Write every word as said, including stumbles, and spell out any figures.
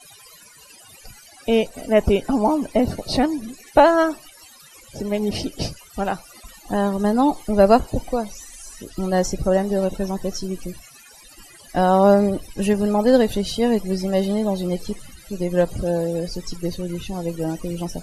Et la télécommande, elle fonctionne pas. C'est magnifique. Voilà. Alors maintenant, on va voir pourquoi on a ces problèmes de représentativité. Alors, euh, je vais vous demander de réfléchir et de vous imaginer dans une équipe qui développe euh, ce type de solution avec de l'intelligence artificielle.